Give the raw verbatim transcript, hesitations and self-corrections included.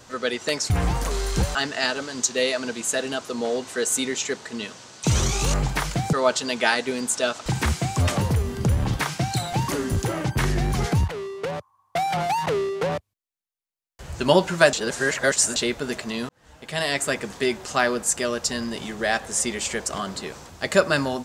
Everybody, thanks. I'm Adam, and today I'm going to be setting up the mold for a cedar strip canoe. Thanks for watching a guy doing stuff. The mold provides the first crust to the shape of the canoe. It kind of acts like a big plywood skeleton that you wrap the cedar strips onto. I cut my mold